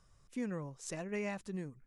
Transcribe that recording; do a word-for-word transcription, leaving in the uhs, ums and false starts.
Funeral, Saturday afternoon.